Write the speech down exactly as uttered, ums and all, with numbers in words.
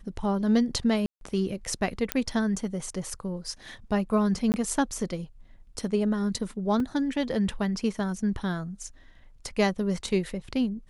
The Parliament made the expected return to this discourse by granting a subsidy to the amount of one hundred and twenty thousand pounds, together with two fifteenths,